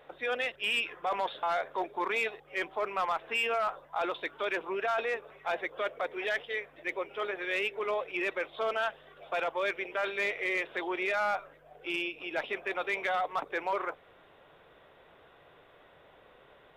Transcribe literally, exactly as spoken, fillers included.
y vamos a concurrir en forma masiva a los sectores rurales a efectuar patrullaje de controles de vehículos y de personas para poder brindarle eh, seguridad y, y la gente no tenga más temor.